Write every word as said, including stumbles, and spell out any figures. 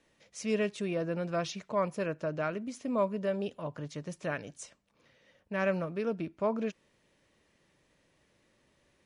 Sviraću jedan od vaših koncerata, da li biste mogli da mi okrećete stranice? Naravno, bilo bi pogrešno